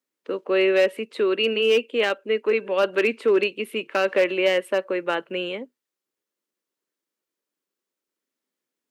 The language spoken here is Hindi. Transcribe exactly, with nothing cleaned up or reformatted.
तो कोई वैसी चोरी नहीं है कि आपने कोई बहुत बड़ी चोरी किसी का कर लिया, ऐसा कोई बात नहीं है।